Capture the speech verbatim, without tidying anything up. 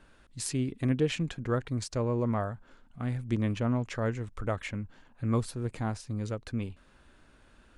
You see, in addition to directing Stella Lamar, I have been in general charge of production, and most of the casting is up to me.